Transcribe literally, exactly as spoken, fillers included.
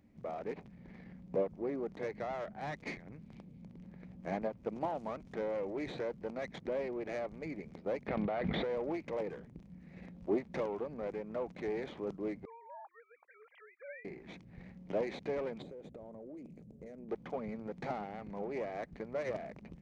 about it, but we would take our action, and at the moment, uh, we said the next day we'd have meetings. They come back, say, a week later. We told them that in no case would we go. They still insist on a week in between the time we act and they act.